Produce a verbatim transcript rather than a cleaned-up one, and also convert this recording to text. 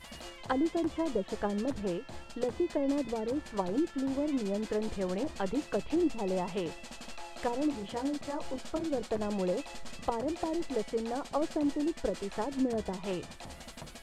अलीकडच्या दशकांमध्ये लसीकरणाद्वारे स्वाईन फ्लूवर नियंत्रण ठेवणे अधिक कठीण झाले आहे, कारण विषाणूच्या उत्परिवर्तनामुळे पारंपरिक लसींना असंतुलित प्रतिसाद मिळत आहे.